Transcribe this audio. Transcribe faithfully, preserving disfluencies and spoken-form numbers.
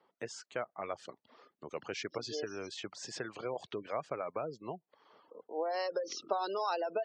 S K à la fin. Donc après, je sais pas yes. si c'est le, si c'est le vrai orthographe à la base, non? Ouais, bah, c'est pas un nom, à la base,